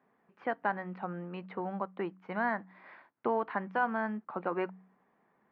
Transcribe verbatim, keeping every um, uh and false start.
위치였다는 점이 좋은 것도 있지만 또 단점은 거기가 외국